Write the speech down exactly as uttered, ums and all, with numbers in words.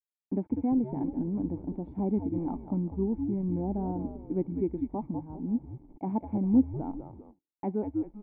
Und das Gefährliche an ihm, und das unterscheidet ihn auch von so vielen Mördern, über die wir gesprochen haben, er hat kein Muster. Also